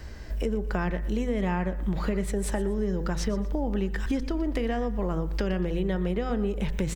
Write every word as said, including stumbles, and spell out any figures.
Educar, Liderar, Mujeres en Salud y Educación Pública, y estuvo integrado por la doctora Melina Meroni, especialista